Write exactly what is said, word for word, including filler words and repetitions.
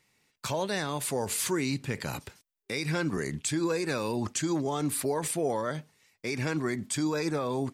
Call now for free pickup. eight hundred, two eight zero, two one four four. eight hundred, two eight zero,